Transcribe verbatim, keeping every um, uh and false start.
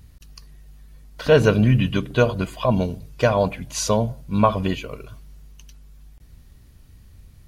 treize avenue du Docteur de Framont, quarante-huit, cent, Marvejols